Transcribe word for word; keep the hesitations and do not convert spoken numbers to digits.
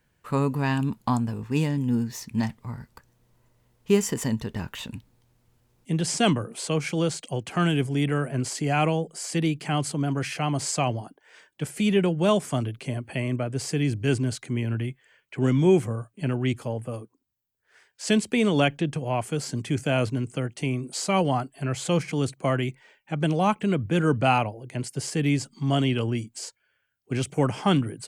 program on the Real News Network. Here's his introduction. In December, socialist alternative leader and Seattle City Council member Kshama Sawant defeated a well-funded campaign by the city's business community to remove her in a recall vote. Since being elected to office in two thousand thirteen, Sawant and her Socialist Party have been locked in a bitter battle against the city's moneyed elites, which has poured hundreds